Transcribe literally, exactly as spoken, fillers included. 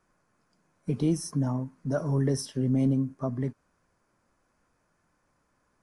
It is now the oldest remaining public